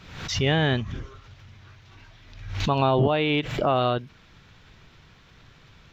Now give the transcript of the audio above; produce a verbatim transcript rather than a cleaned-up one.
Yan. Mga white uh,